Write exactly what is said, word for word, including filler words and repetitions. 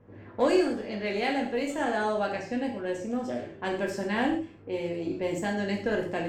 Hoy en realidad la empresa ha dado vacaciones, como lo decimos, claro, al personal, eh, y pensando en esto de restablecer